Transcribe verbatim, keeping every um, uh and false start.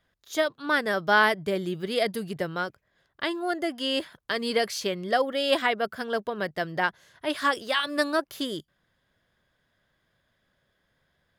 ꯆꯞ ꯃꯥꯟꯅꯕ ꯗꯦꯂꯤꯚꯔꯤ ꯑꯗꯨꯒꯤꯗꯃꯛ ꯑꯩꯉꯣꯟꯗꯒꯤ ꯑꯅꯤꯔꯛ ꯁꯦꯟ ꯂꯧꯔꯦ ꯍꯥꯏꯕ ꯈꯪꯂꯛꯄ ꯃꯇꯝꯗ ꯑꯩꯍꯥꯛ ꯌꯥꯝꯅ ꯉꯛꯈꯤ ꯫